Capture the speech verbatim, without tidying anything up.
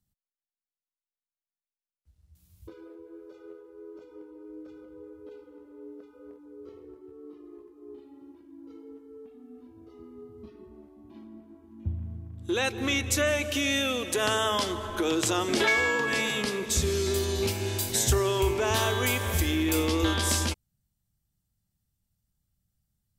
Let me take you down, 'cause I'm going to strawberry fields.